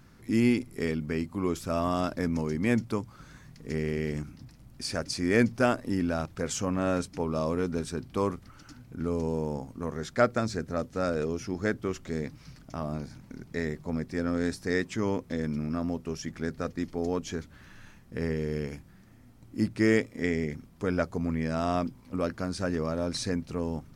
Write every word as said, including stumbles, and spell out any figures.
y el vehículo estaba en movimiento. Eh, se accidenta y las personas pobladores del sector lo, lo rescatan. Se trata de dos sujetos que ah, eh, cometieron este hecho en una motocicleta tipo Boxer, eh, y que eh, pues la comunidad lo alcanza a llevar al centro